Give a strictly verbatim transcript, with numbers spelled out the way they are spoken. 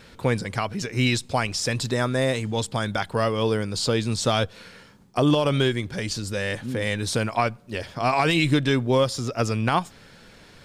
Queensland Cup. He's, he is playing centre down there. He was playing back row earlier in the season. So a lot of moving pieces there for Anderson. I yeah, I, I think he could do worse as, as enough.